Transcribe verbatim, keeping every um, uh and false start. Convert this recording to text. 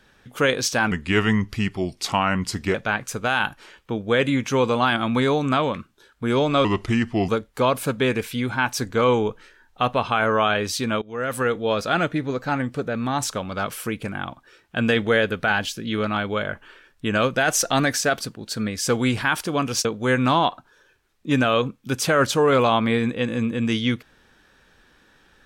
create a standard. Giving people time to get, get back to that. But where do you draw the line? And we all know them. We all know the people that, God forbid, if you had to go up a high rise, you know, wherever it was. I know people that can't even put their mask on without freaking out, and they wear the badge that you and I wear. You know, that's unacceptable to me. So we have to understand we're not, you know, the territorial army in, in, in the U K.